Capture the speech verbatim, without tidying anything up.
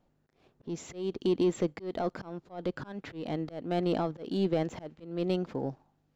He said it is a good outcome for the country and that many of the events had been meaningful.